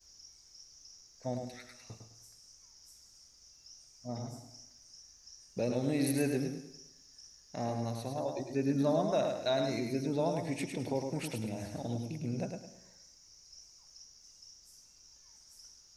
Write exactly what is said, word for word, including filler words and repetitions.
Kontra. Aha. Ben onu izledim. Ondan sonra izlediğim zaman da yani izlediğim zaman da küçüktüm, korkmuştum yani onun filminde de.